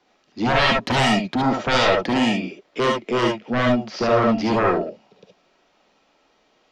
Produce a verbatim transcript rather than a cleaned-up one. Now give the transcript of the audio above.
zero three two four three eight eight one seven zero.